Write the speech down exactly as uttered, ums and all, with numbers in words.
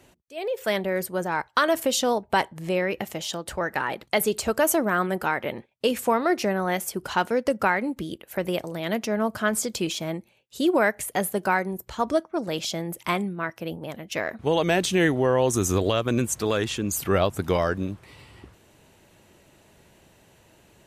Danny Flanders was our unofficial but very official tour guide as he took us around the garden. A former journalist who covered the garden beat for the Atlanta Journal-Constitution, he works as the garden's public relations and marketing manager. Well, Imaginary Worlds is eleven installations throughout the garden.